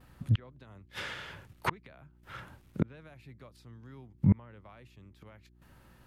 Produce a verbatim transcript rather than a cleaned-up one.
job done quicker, they've actually got some real motivation to actually